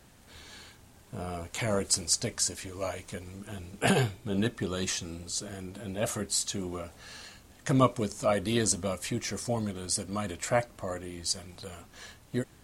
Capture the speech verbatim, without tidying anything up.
uh, carrots and sticks, if you like, and, and manipulations and, and efforts to uh, come up with ideas about future formulas that might attract parties. And uh, you're